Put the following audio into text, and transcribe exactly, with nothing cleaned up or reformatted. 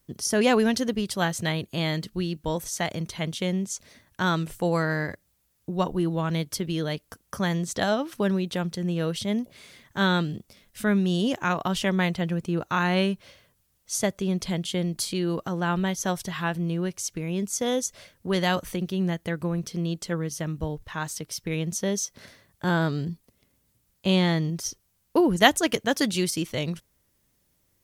so yeah, we went to the beach last night and we both set intentions um, for what we wanted to be like cleansed of when we jumped in the ocean. Um, for me, I'll, I'll share my intention with you. I set the intention to allow myself to have new experiences without thinking that they're going to need to resemble past experiences. Um, and, oh, that's like, a, that's a juicy thing.